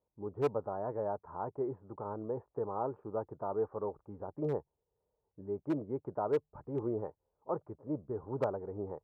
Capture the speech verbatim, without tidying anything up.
مجھے بتایا گیا تھا کہ اس دکان میں استعمال شدہ کتابیں فروخت کی جاتی ہیں، لیکن یہ کتابیں پھٹی ہوئی ہیں اور کتنی بیہودہ لگ رہی ہیں۔